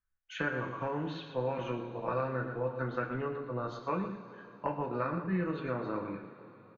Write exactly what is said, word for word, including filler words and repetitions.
"Sherlock Holmes położył powalane błotem zawiniątko na stolik obok lampy i rozwiązał je."